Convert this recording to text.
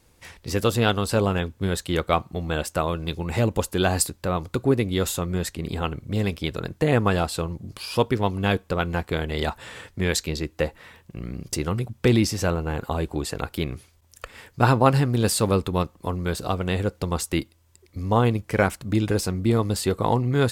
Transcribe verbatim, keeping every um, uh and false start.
Niin se tosiaan on sellainen myöskin, joka mun mielestä on niin kuin helposti lähestyttävä, mutta kuitenkin jossa on myöskin ihan mielenkiintoinen teema ja se on sopivan näyttävän näköinen ja myöskin sitten mm, siinä on niin kuin pelisisällä näin aikuisenakin. Vähän vanhemmille soveltuva on myös aivan ehdottomasti Minecraft Builders and Biomes, joka on myös